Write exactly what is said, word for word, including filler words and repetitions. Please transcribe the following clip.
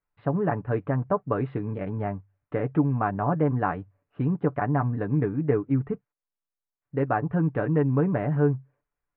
Sóng làng thời trang tóc bởi sự nhẹ nhàng, trẻ trung mà nó đem lại, khiến cho cả nam lẫn nữ đều yêu thích. Để bản thân trở nên mới mẻ hơn,